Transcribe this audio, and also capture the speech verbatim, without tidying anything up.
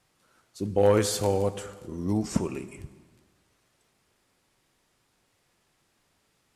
The boy thought ruefully.